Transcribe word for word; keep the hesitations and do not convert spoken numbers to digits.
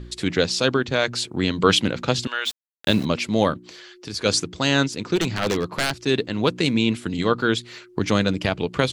to address cyber attacks, reimbursement of customers, and much more. To discuss the plans, including how they were crafted and what they mean for New Yorkers, we're joined on the Capitol Press